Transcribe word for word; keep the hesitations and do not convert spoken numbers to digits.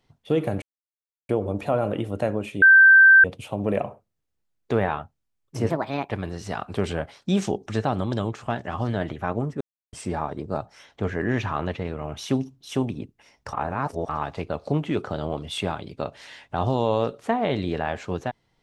所以感觉我们漂亮的衣服带过去也也都穿不了。对啊，其实嗯，我是这么的想，就是衣服不知道能不能穿，然后呢，理发工具需要一个就是日常的这种修修理头发拉头啊，这个工具可能我们需要一个，然后再理来说，再